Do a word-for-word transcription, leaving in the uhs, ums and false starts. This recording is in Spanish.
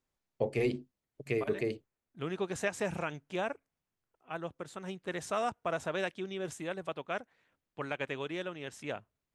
Ok, ok, ok. ¿vale? Lo único que se hace es rankear a las personas interesadas para saber a qué universidad les va a tocar por la categoría de la universidad.